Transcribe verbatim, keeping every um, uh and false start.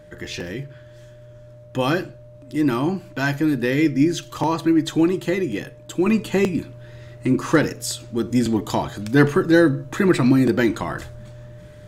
Ricochet. But, you know, back in the day, these cost maybe twenty K to get. twenty K in credits, what these would cost. They're, they're pretty much a money in the bank card.